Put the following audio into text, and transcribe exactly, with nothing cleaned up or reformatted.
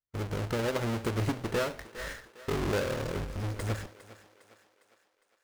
انت واضح ان التدريب بتاعك